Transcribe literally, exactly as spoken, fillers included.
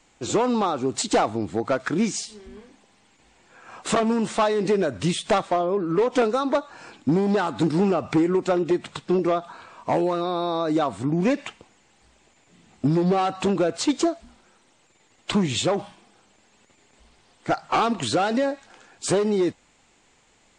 zao no mahazo antsika avy mivoaka krizy fa noho ny fahendrena diso tafa loatra ngamba no ny adindrona be loatra ny reto mpitondra ao iavoloha reto no mahatonga atsika toy izao ka amiko zany a zay ny